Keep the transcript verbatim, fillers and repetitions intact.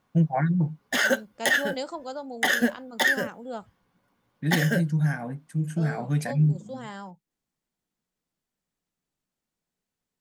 Không có đâu. Ừm, cà chua nếu không có rau mùng thì ăn bằng su hào cũng được. Thế thì em thay su hào đi, su su hào Ừ, hơi cháy ôm củ su mùi. hào.